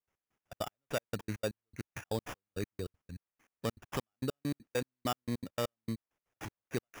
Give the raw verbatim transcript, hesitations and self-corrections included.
Also einerseits natürlich, weil ich wirklich vertrauensvoll neugierig bin. Und zum anderen, wenn man ähm,